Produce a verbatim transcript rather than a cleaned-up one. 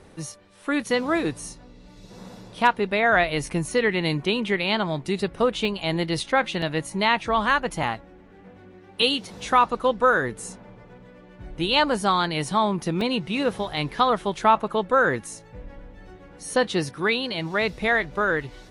Fruits and roots. Capybara is considered an endangered animal due to poaching and the destruction of its natural habitat. eight. Tropical birds. The Amazon is home to many beautiful and colorful tropical birds, such as green and red parrot bird,